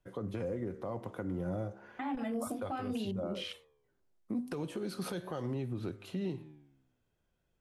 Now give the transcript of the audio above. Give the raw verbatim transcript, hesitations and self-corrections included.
com a Jagger e tal, pra caminhar. Ah, mas assim com amigos. Cidade. Então, a última vez que eu saí com amigos aqui,